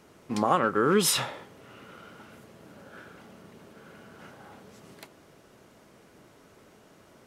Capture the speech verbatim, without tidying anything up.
monitors.